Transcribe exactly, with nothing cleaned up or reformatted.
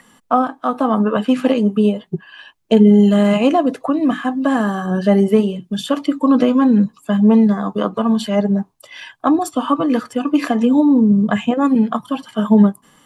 اه اه طبعا بيبقى فيه فرق كبير. العيلة بتكون محبة غريزية، مش شرط يكونوا دايما فاهميننا أو بيقدروا مشاعرنا. أما الصحاب الاختيار بيخليهم أحيانا أكتر تفهما.